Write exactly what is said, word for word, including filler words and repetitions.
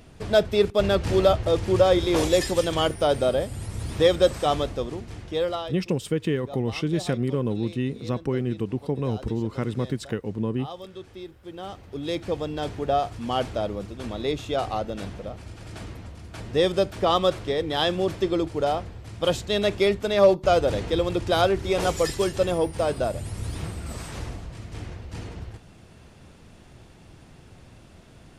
ತೀರ್ಪನ್ನ ಕೂಡ ಇಲ್ಲಿ ಉಲ್ಲೇಖವನ್ನ ಮಾಡ್ತಾ ಇದ್ದಾರೆ ದೇವದತ್ ಕಾಮತ್ ಅವರು. V dnešnom svete je okolo šesťdesiat miliónov ľudí zapojených do duchovného prúdu charizmatickej obnovy. ಆ ಒಂದು ತೀರ್ಪಿನ ಉಲ್ಲೇಖವನ್ನ ಕೂಡ ಮಾಡ್ತಾ ಇರುವಂತದ್ದು ಮಲೇಷಿಯಾ ಆದ ನಂತರ ದೇವದತ್ ಕಾಮತ್ಗೆ ನ್ಯಾಯಮೂರ್ತಿಗಳು ಕೂಡ ಪ್ರಶ್ನೆಯನ್ನ ಕೇಳ್ತಾನೆ ಹೋಗ್ತಾ ಇದ್ದಾರೆ, ಕೆಲವೊಂದು ಕ್ಲಾರಿಟಿಯನ್ನ ಪಡ್ಕೊಳ್ತಾನೆ ಹೋಗ್ತಾ ಇದ್ದಾರೆ.